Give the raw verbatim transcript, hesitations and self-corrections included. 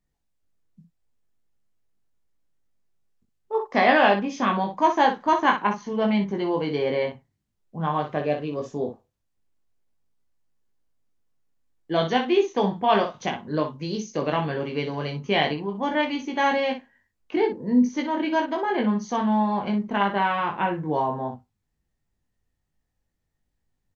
Ok, allora diciamo cosa, cosa assolutamente devo vedere una volta che arrivo su. L'ho già visto un po', lo- cioè l'ho visto, però me lo rivedo volentieri. Vorrei visitare, cre- se non ricordo male, non sono entrata al Duomo.